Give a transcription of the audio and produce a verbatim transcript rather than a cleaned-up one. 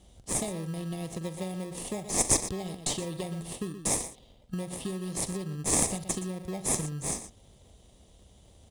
So may neither the vernal frosts blight your young fruits, nor furious winds scatter your blossoms.